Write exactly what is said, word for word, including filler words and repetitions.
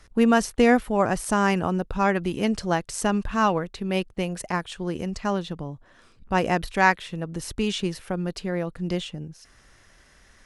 We must therefore assign on the part of the intellect some power to make things actually intelligible, by abstraction of the species from material conditions.